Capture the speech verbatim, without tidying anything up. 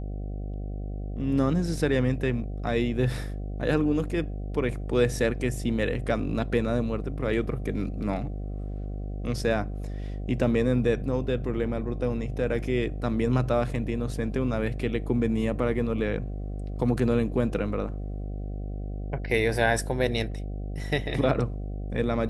No necesariamente hay de... Hay algunos que por ej- puede ser que sí merezcan una pena de muerte, pero hay otros que n- no. O sea, y también en Death Note el problema del protagonista era que también mataba gente inocente una vez que le convenía para que no le... Como que no le encuentren, ¿verdad? Ok, o sea, es conveniente. Claro, en la mayoría